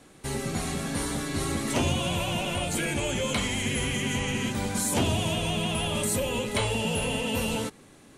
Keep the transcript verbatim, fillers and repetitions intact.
風のように